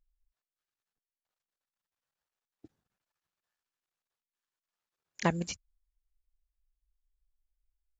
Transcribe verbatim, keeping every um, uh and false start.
La médi